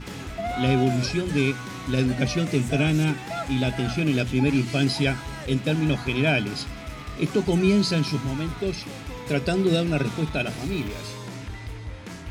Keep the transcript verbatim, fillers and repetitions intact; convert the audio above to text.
la evolución de la educación temprana y la atención en la primera infancia en términos generales. Esto comienza en sus momentos tratando de dar una respuesta a las familias.